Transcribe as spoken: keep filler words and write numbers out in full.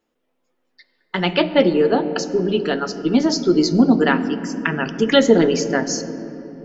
En aquest període es publiquen els primers estudis monogràfics en articles i revistes.